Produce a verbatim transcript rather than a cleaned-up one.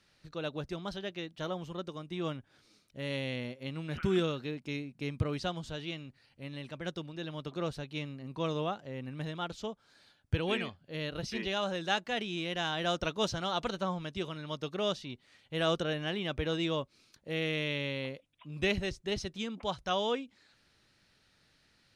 con la cuestión, más allá que charlamos un rato contigo en, eh, en un estudio que, que, que improvisamos allí en, en el Campeonato Mundial de Motocross aquí en, en Córdoba, en el mes de marzo, pero bueno, sí, eh, recién sí. llegabas del Dakar y era, era otra cosa, ¿no? Aparte estábamos metidos con el motocross y era otra adrenalina, pero digo, eh, desde de ese tiempo hasta hoy,